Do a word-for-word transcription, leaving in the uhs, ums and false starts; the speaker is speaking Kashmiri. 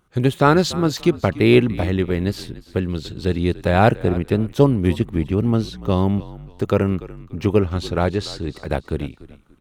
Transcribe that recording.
ہندوستانَس منٛزکہِ پٹیل بہلہِ وینس فِلمز ذٔریعہٕ تیار کٔرمٕتین ژۄن میوزک ویڈیوَن منٛز کٲم تہٕ کٔرٕن جُگل ہنسراجَس سۭتۍ اداکٲری۔